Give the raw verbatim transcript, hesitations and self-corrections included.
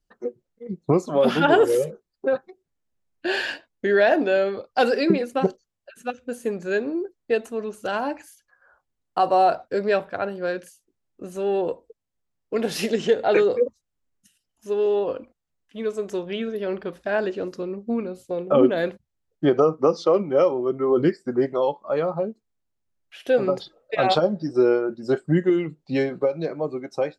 Das musst du mal googeln, Was? Wie random. Also irgendwie, es macht, es macht ein bisschen Sinn, jetzt wo du es sagst, aber irgendwie auch gar nicht, weil es so unterschiedliche, also so, Dinos sind so riesig und gefährlich und so ein Huhn ist so ein oder? Huhn einfach. Ja, das, das schon, ja, aber wenn du überlegst, die legen auch Eier halt. Und Stimmt. ansch- Ja. anscheinend diese, diese Flügel, die werden ja immer so gezeigt,